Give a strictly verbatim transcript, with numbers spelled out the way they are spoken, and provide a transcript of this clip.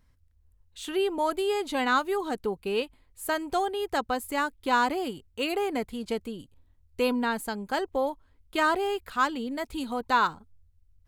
શ્રી મોદીએ જણાવ્યુંં હતું કે, સંતોની તપસ્યા ક્યારેય એળે નથી જતી, તેમના સંકલ્પો ક્યારેય ખાલી નથી હોતા.